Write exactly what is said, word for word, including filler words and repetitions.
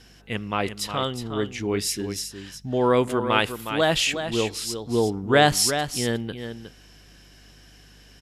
and my and tongue, tongue rejoices. rejoices. Moreover, Moreover my, flesh my flesh will, will, will rest, rest in, in